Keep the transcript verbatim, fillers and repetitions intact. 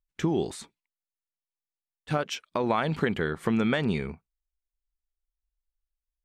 Tools. Touch Align Printer from the menu